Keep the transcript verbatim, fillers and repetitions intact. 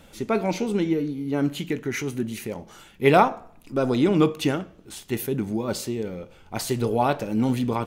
C'est pas grand-chose, mais il y, y a un petit quelque chose de différent. Et là, bah, vous voyez, on obtient cet effet de voix assez, euh, assez droite, non vibratoire.